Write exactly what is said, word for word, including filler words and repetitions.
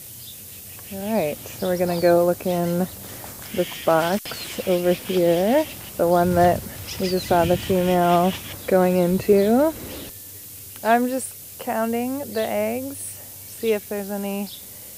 Alright, so we're going to go look in this box over here. The one that we just saw the female going into. I'm just counting the eggs, see if there's any